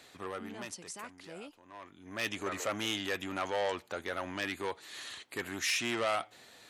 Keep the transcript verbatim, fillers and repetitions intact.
probabilmente exactly. è cambiato, no? Il medico di famiglia di una volta, che era un medico che riusciva